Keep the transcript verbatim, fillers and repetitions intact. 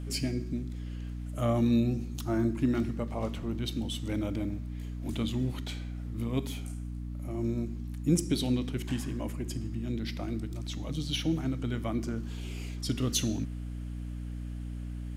Patienten ähm, einen primären Hyperparathyroidismus, wenn er denn untersucht wird. Ähm, insbesondere trifft dies eben auf rezidivierende Steinbildner zu. Also es ist schon eine relevante Situation.